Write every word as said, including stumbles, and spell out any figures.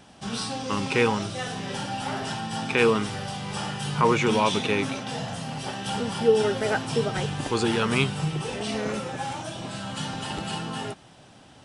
Um, Kaylin. Kaylin, how was your lava cake? It was yours. I got two bites. Was it yummy?